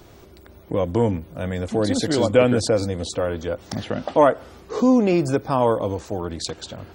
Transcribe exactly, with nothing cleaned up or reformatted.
Well, boom. I mean, the four eighty-six is done. This hasn't even started yet. That's right. All right. Who needs the power of a four eighty-six, John?